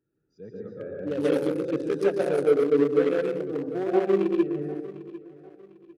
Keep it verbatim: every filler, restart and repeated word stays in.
Six? Okay. Yeah, so it's, it's, it's episode, but we're going to